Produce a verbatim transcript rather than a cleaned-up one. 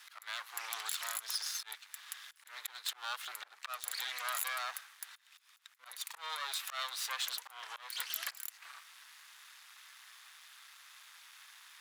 I'm out for all the time, this is sick. I don't get it too often, but the buzz I'm getting right now makes all those failed sessions all worth it.